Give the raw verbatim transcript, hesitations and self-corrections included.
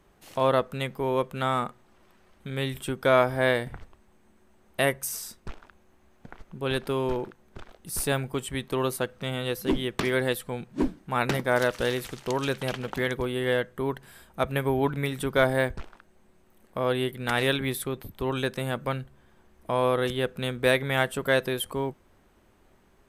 और अपने को अपना मिल चुका है एक्स। बोले तो इससे हम कुछ भी तोड़ सकते हैं, जैसे कि ये पेड़ है, इसको मारने का आ रहा है, पहले इसको तोड़ लेते हैं अपने पेड़ को। ये गया टूट, अपने को वुड मिल चुका है और ये एक नारियल भी, इसको तोड़ लेते हैं अपन। और ये अपने बैग में आ चुका है तो इसको